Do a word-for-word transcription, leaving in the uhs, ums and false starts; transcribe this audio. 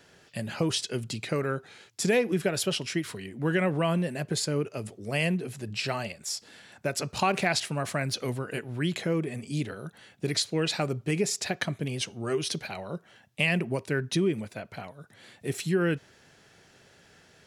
and host of Decoder. Today, we've got a special treat for you. We're going to run an episode of Land of the Giants. That's a podcast from our friends over at Recode and Eater that explores how the biggest tech companies rose to power and what they're doing with that power. If you're a